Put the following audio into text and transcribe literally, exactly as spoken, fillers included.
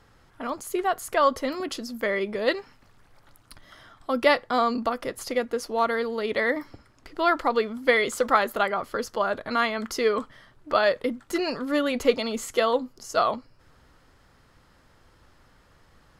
I don't see that skeleton, which is very good. I'll get um, buckets to get this water later. People are probably very surprised that I got first blood, and I am too, but it didn't really take any skill, so.